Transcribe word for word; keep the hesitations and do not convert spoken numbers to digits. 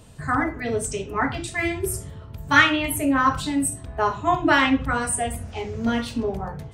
current real estate market trends, financing options, the home buying process, and much more.